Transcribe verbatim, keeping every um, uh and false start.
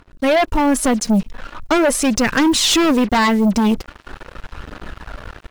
Later Paula said to me, "Oh, Lisita, I'm surely bad indeed."